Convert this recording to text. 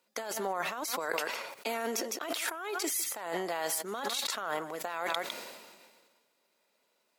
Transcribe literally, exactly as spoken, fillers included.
does more housework, and I try to spend as much time with our